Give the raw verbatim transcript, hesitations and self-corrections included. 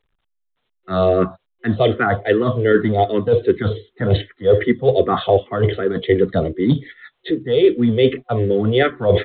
Uh, and fun fact, I love nerding out on this to just kind of scare people about how hard climate change is going to be. Today, we make ammonia from